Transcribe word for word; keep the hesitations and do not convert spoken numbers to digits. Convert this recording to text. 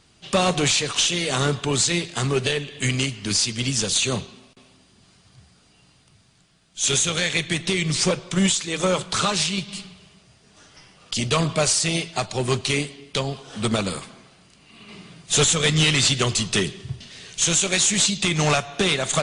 pas de chercher à imposer un modèle unique de civilisation. Ce serait répéter une fois de plus l'erreur tragique qui, dans le passé, a provoqué tant de malheurs. Ce serait nier les identités. Ce serait susciter non la paix et la fraternité,